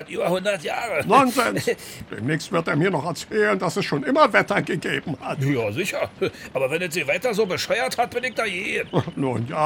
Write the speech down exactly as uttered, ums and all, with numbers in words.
Über hundert Jahre. Nonsens! Demnächst wird er mir noch erzählen, dass es schon immer Wetter gegeben hat. Ja, sicher. Aber wenn es sie weiter so bescheuert hat, bin ich da je. Nun ja.